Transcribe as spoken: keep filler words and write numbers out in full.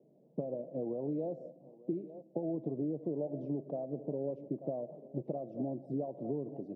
para a U L I S e, ao outro dia, foi logo deslocada para o Hospital de Trás-os-Montes e Alto Douro. Quer dizer,